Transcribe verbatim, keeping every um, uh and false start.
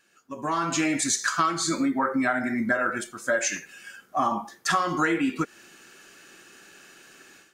LeBron James is constantly working out and getting better at his profession. Um, Tom Brady put